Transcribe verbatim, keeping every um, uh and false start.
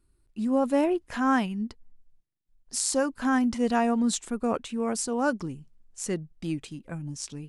You are very kind. So kind that I almost forgot you are so ugly, said Beauty earnestly.